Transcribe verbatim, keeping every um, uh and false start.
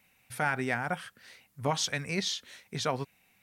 vaderjarig was en is, is altijd